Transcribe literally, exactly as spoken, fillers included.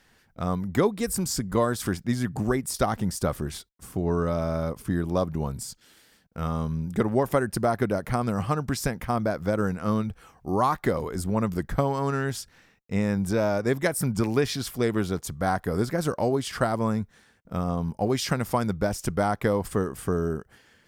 Um, go get some cigars for these are great stocking stuffers for uh, for your loved ones. Um, go to warfighter tobacco dot com. They're one hundred percent combat veteran owned. Rocco is one of the co-owners, and uh, they've got some delicious flavors of tobacco. Those guys are always traveling, um, always trying to find the best tobacco for for